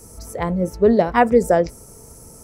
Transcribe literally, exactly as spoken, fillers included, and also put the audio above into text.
and Hezbollah have resulted